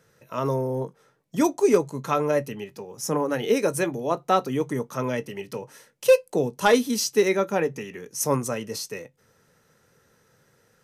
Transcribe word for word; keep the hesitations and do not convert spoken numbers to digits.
あの、よくよく考えてみると、その何、映画全部終わった後よくよく考えてみると、結構対比して描かれている存在でして、